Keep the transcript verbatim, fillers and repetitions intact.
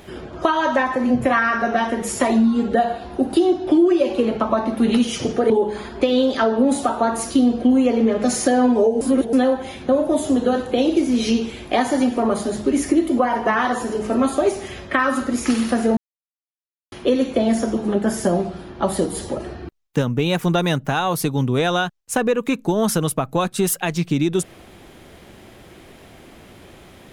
Qual a data de entrada, data de saída, o que inclui aquele pacote turístico, por exemplo, tem alguns pacotes que incluem alimentação, outros não. Então o consumidor tem que exigir essas informações por escrito, guardar essas informações, caso precise fazer um... ele tem essa documentação ao seu dispor. Também é fundamental, segundo ela, saber o que consta nos pacotes adquiridos